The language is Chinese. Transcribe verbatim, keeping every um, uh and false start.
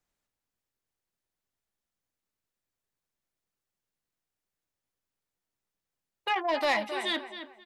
对对对，就是